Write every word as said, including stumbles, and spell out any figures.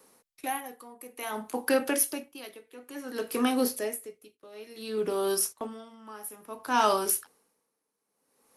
Claro, como que te da un poco de perspectiva. Yo creo que eso es lo que me gusta de este tipo de libros, como más enfocados